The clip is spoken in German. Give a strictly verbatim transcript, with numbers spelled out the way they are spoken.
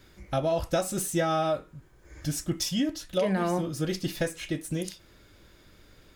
Aber auch das ist ja diskutiert, glaube genau. ich. So, so richtig fest steht's nicht.